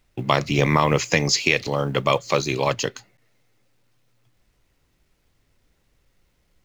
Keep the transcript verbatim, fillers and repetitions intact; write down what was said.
by the amount of things he had learned about fuzzy logic.